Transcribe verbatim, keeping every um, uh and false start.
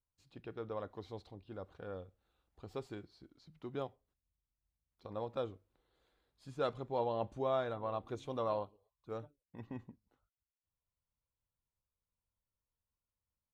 Si tu es capable d'avoir la conscience tranquille après, euh, après ça, c'est c'est- c'est plutôt bien. C'est un avantage. Si c'est après pour avoir un poids et avoir l'impression d'avoir... Tu vois?